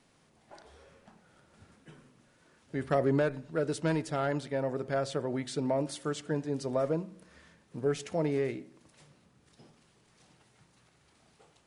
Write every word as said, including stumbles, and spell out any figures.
We've probably met, read this many times, again, over the past several weeks and months. First Corinthians eleven, and verse twenty-eight.